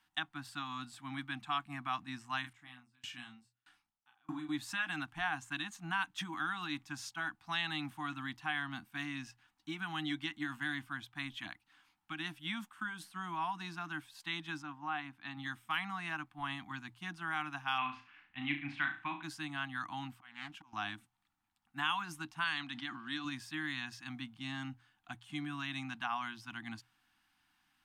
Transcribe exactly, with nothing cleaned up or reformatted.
episodes when we've been talking about these life transitions, we, we've said in the past that it's not too early to start planning for the retirement phase, even when you get your very first paycheck. But if you've cruised through all these other stages of life and you're finally at a point where the kids are out of the house and you can start focusing on your own financial life, now is the time to get really serious and begin accumulating the dollars that are going to